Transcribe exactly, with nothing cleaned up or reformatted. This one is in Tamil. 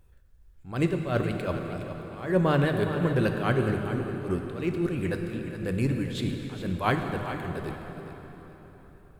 மனித பார்வைக்கு அப்பால் ஆழமான வெப்பமண்டல காடுகளுக்குள் ஒரு தொலைதூர இடத்தில் இந்த நீர்வீழ்ச்சி அதன் வாழ்விடத்தை கண்டது.